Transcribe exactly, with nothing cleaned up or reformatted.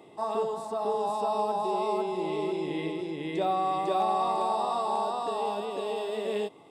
साडी जाते